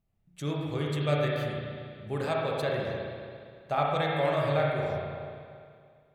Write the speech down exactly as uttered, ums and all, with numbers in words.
ଚୁପ୍ ହୋଇଯିବା ଦେଖି, ବୁଢ଼ା ପଚାରିଲେ, ତା'ପରେ କ'ଣ ହେଲା କୁହ ।